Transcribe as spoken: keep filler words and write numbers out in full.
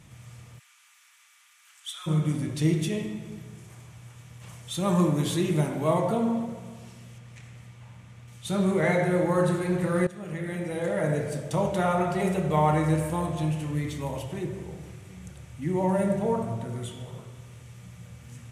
Some who do the teaching, some who receive and welcome, some who add their words of encouragement here and there, and it's the totality of the body that functions to reach lost people. You are important to this world.